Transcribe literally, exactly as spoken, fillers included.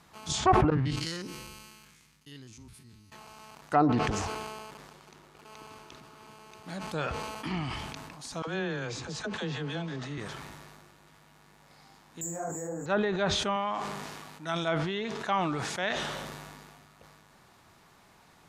sauf les vieilles et les jours fériés. Qu'en dites-vous? Maître, vous savez, c'est ce que je viens de dire. Il y a des allégations dans la vie quand on le fait,